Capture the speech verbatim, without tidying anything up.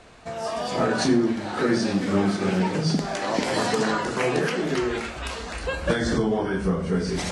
Our two crazy noise makers. Thanks for the warm intro, Tracy.